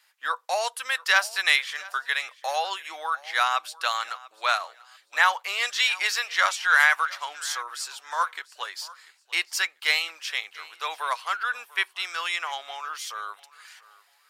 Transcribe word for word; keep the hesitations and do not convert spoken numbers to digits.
Your ultimate destination for getting all your jobs done well. Now, Angie isn't just your average home services marketplace. It's a game changer with over one hundred fifty million homeowners served.